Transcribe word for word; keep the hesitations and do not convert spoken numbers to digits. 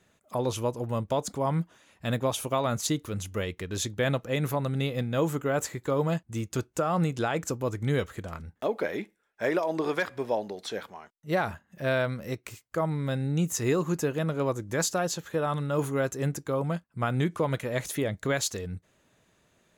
alles wat op mijn pad kwam. En ik was vooral aan het sequence breken. Dus ik ben op een of andere manier in Novigrad gekomen die totaal niet lijkt op wat ik nu heb gedaan. Oké. Okay. Hele andere weg bewandeld, zeg maar. Ja, um, ik kan me niet heel goed herinneren wat ik destijds heb gedaan om Novigrad in te komen. Maar nu kwam ik er echt via een quest in.